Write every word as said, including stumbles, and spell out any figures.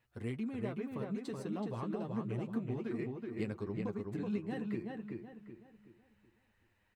ரெடிமேடாவே furnitures எல்லாம் வாங்கலாம்னு நினைக்கும் போது எனக்கு ரொம்பவே த்ரில்லிங்கா இருக்கு.